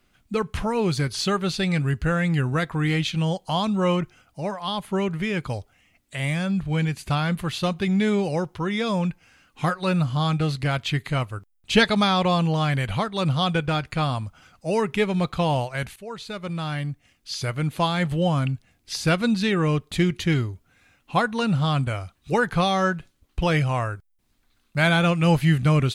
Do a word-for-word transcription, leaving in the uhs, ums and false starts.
They're pros at servicing and repairing your recreational, on-road, or off-road vehicle. And when it's time for something new or pre-owned, Heartland Honda's got you covered. Check them out online at heartland honda dot com or give them a call at four seven nine, seven five one, seven zero two two. Heartland Honda. Work hard, play hard. Man, I don't know if you've noticed,